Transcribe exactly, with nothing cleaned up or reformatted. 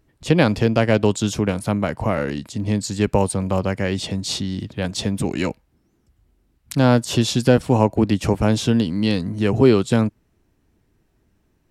前两天大概都支出两三百块而已，今天直接暴增到大概一千七、两千左右。那其实在富豪谷底求翻身里面也会有这样